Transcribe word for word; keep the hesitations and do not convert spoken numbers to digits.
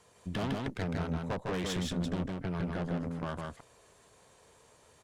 Don't depend on corporations, don't depend on government for our